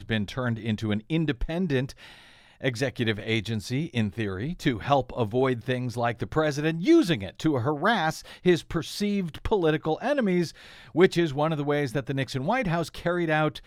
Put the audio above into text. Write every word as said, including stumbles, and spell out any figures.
been turned into an independent executive agency, in theory, to help avoid things like the president using it to harass his perceived political enemies, which is one of the ways that the Nixon White House carried out